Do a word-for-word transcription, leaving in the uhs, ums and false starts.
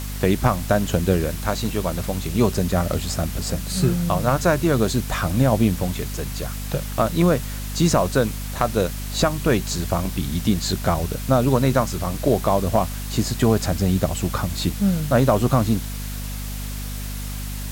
肥胖单纯的人，他心血管的风险又增加了 百分之二十三。 是，好，然后再来第二个是糖尿病风险增加。对啊、呃，因为肌少症它的相对脂肪比一定是高的，那如果内脏脂肪过高的话，其实就会产生胰岛素抗性。嗯，那胰岛素抗性